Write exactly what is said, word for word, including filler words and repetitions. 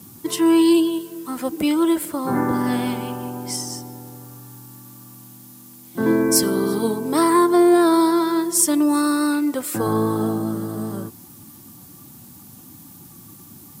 Dream of a beautiful place, so marvelous and wonderful.